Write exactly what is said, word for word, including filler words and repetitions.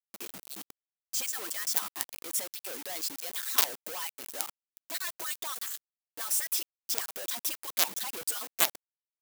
其实我家小孩也曾经有一段时间，他好乖，你知道，但他乖到他老师听讲的他听不懂，他也装懂，